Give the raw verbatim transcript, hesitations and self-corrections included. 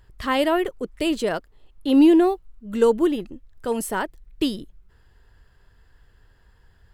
Thyroid उत्तेजक immunoglobulin कंसात T.